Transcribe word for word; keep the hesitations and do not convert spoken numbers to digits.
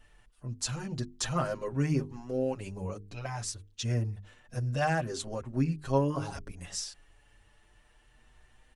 From time to time, a ray of morning or a glass of gin, and that is what we call happiness.